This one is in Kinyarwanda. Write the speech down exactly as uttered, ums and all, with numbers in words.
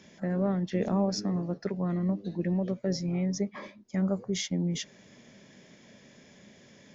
yabanje aho wasangaga turwana no kugura imodoka zihenze cyangwa kwishimisha